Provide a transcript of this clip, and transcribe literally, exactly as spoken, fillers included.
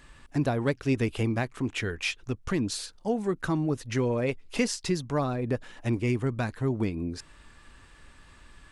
And directly they came back from church, the prince, overcome with joy, kissed his bride and gave her back her wings.